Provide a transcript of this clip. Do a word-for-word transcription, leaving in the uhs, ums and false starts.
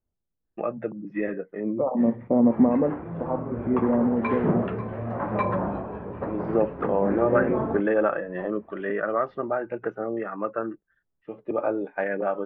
مؤدب بزياده، فاهمني؟ فاهمك فاهمك، ما عملتش صحاب كتير يعني والجو ده. بالظبط اه. انما بقى ايام الكليه لا، يعني ايام الكليه انا اصلا بعد ثالثه ثانوي عامه شفت بقى الحياه بقى